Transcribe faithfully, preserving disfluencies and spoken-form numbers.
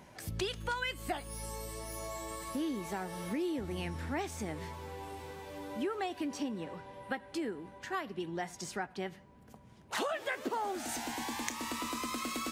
Speak for itself. These are really impressive. You may continue, but do try to be less disruptive. Hold that pose!